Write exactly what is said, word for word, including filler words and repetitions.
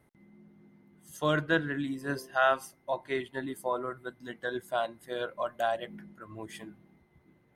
Further releases have occasionally followed with little fanfare or direct promotion.